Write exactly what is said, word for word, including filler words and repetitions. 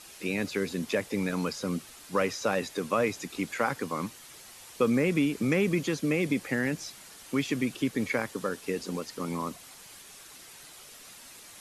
The answer is injecting them with some rice-sized device to keep track of them. But maybe, maybe, just maybe, parents, we should be keeping track of our kids and what's going on.